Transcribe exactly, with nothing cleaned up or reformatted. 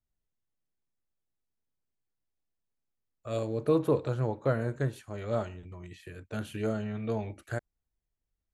呃，我都做，但是我个人更喜欢有氧运动一些。但是有氧运动